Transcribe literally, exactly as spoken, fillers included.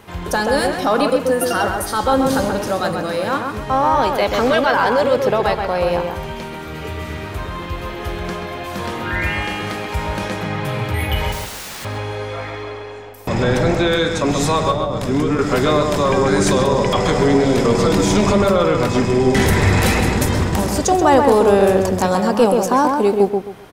장은 별이 붙은 사 번 방으로 들어가는 거예요. 어, 이제 박물관 안으로 들어갈 거예요. 네, 현재 잠수사가 유물을 발견했다고 해서 앞에 보이는 이런 수중 카메라를 가지고 어, 수중 발굴을 담당한 학예용사 그리고